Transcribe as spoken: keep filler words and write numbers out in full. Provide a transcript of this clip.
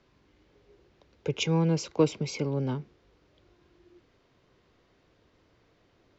почему у нас в космосе луна